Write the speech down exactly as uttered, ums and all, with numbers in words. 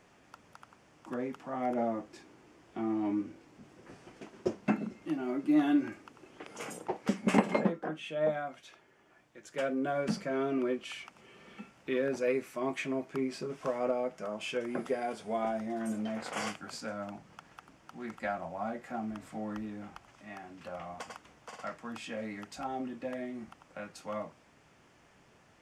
Great product. Um, you know, again, tapered shaft. It's got a nose cone, which is a functional piece of the product. I'll show you guys why here in the next week or so. We've got a lot coming for you, and uh, I appreciate your time today. That's what